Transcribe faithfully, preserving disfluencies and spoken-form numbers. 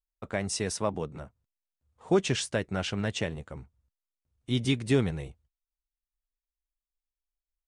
Вакансия свободна. Хочешь стать нашим начальником? Иди к Деминой.